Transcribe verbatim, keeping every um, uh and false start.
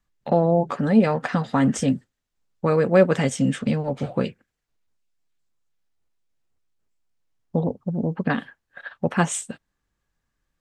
哦，可能也要看环境，我我我也不太清楚，因为我不会，我我我不敢，我怕死。